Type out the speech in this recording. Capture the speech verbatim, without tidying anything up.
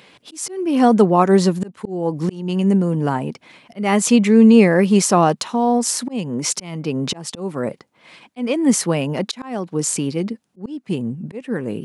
He soon beheld the waters of the pool gleaming in the moonlight, and as he drew near he saw a tall swing standing just over it, and in the swing a child was seated, weeping bitterly.